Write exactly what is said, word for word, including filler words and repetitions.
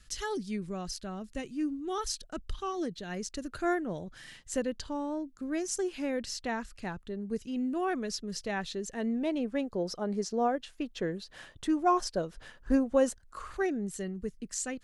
tell you, Rostov, that you must apologize to the colonel," said a tall, grizzly-haired staff captain with enormous mustaches and many wrinkles on his large features to Rostov, who was crimson with excitement.